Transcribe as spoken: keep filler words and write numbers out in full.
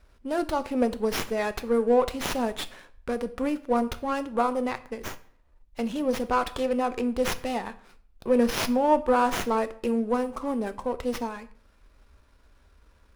No document was there to reward his search but the brief one twined round the necklace, and he was about giving up in despair when a small brass slide in one corner caught his eye.